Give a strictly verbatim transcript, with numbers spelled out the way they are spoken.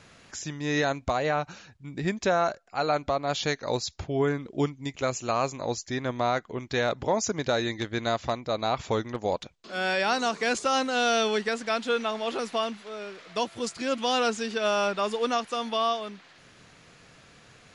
Maximilian Bayer hinter Alan Banaszek aus Polen und Niklas Larsen aus Dänemark, und der Bronzemedaillengewinner fand danach folgende Worte. Äh, ja, nach gestern, äh, wo ich gestern ganz schön nach dem Ausstellungsfahren äh, doch frustriert war, dass ich äh, da so unachtsam war und